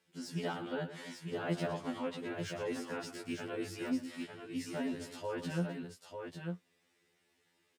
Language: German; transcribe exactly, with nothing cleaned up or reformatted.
Das ist wieder andere, da ich ja auch mein heutiger Gesprächsgast analysieren. Israel ist heute, Israel ist heute